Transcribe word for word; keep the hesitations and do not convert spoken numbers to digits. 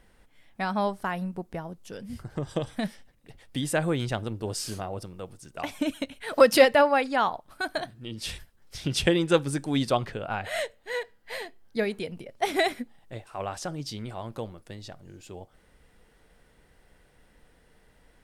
然后发音不标准。鼻塞会影响这么多事吗？我怎么都不知道。我觉得会有。你你确定这不是故意装可爱？有一点点。哎，好啦，上一集你好像跟我们分享，就是说